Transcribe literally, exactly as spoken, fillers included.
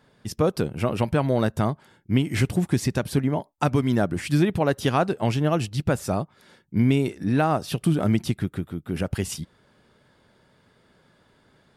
spot, j'en, j'en perds mon latin, mais je trouve que c'est absolument abominable. Je suis désolé pour la tirade, en général je dis pas ça, mais là, surtout un métier que, que, que, que j'apprécie.